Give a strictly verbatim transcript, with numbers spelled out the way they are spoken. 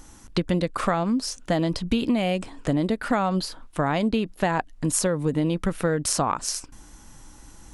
Dip into crumbs, then into beaten egg, then into crumbs, fry in deep fat, and serve with any preferred sauce.